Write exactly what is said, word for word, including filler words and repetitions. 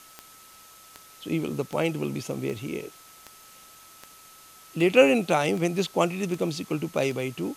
So he will, the point will be somewhere here. Later in time, when this quantity becomes equal to pi by two,